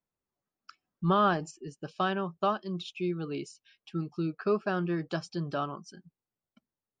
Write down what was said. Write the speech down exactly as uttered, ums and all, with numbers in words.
"Mods" is the final Thought Industry release to include co-founder Dustin Donaldson.